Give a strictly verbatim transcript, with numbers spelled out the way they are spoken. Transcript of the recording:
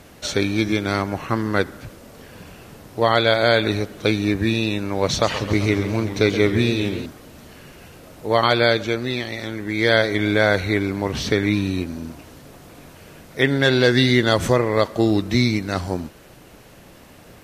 سيدنا محمد وعلى آله الطيبين وصحبه المنتجبين وعلى جميع أنبياء الله المرسلين. إن الذين فرقوا دينهم